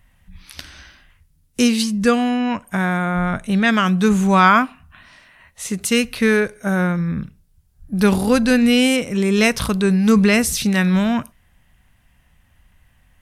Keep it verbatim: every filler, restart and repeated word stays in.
évident euh, et même un devoir, c'était que euh, de redonner les lettres de noblesse finalement